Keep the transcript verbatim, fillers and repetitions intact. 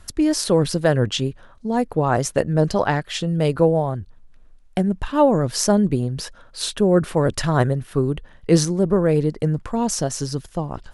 be a source of energy, likewise that mental action may go on. And the power of sunbeams, stored for a time in food, is liberated in the processes of thought.